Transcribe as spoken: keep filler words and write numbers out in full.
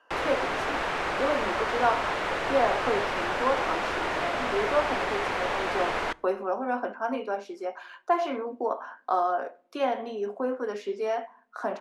确定性，因为你不知道店会停多长时间，比如说可能这几分钟就恢复了，或者很长的一段时间。但是如果呃电力恢复的时间很长。